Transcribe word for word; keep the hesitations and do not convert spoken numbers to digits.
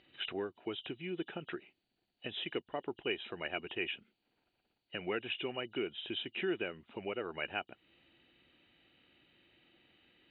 His work was to view the country and seek a proper place for my habitation, and where to stow my goods to secure them from whatever might happen.